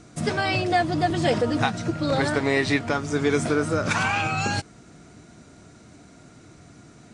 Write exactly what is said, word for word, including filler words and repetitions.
Também dava, dava jeito, David, ah, desculpa lá. Mas também é giro, estavas a ver a celebração.